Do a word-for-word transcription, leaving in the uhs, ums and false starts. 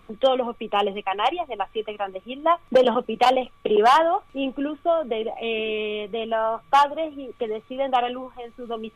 todos los hospitales de Canarias, de las siete grandes islas, de los hospitales privados, incluso de, eh, de los padres que deciden dar a luz en su domicilio